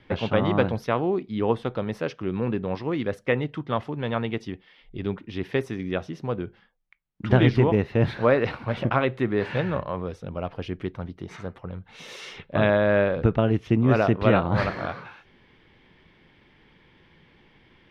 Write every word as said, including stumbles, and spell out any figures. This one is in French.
la compagnie, bah, ton cerveau, il reçoit comme message que le monde est dangereux, il va scanner toute l'info de manière négative. Et donc, j'ai fait ces exercices, moi, de tous les jours. B F M. Ouais, ouais, arrêter B F M. Oh, bah, ça, voilà, après, j'ai pu être invité, c'est ça le problème. Ouais, euh, on peut parler de CNews, voilà, c'est pire. Voilà, hein. voilà, voilà.